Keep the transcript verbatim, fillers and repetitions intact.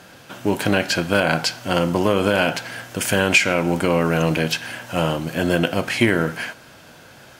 will connect to that. Uh, below that, the fan shroud will go around it, um, and then up here